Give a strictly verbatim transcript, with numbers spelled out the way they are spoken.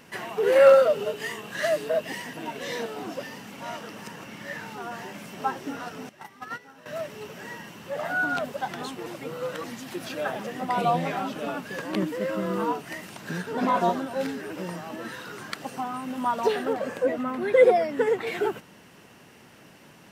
Normaal om normaal om normaal om